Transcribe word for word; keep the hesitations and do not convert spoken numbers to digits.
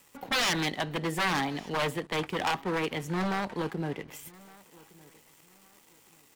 requirement of the design was that they could operate as normal locomotives.